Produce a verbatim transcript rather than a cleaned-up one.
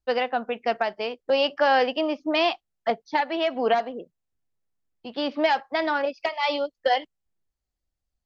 वगैरह कंप्लीट कर पाते तो एक अ, लेकिन इसमें अच्छा भी है बुरा भी है, क्योंकि इसमें अपना नॉलेज का ना यूज कर।